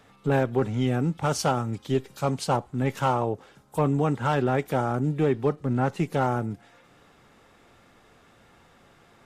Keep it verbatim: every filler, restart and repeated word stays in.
และบทเรียนภาษาอังกฤษคำศัพท์ในข่าวก่อนม่วนท้ายรายการด้วยบทบรรณาธิการ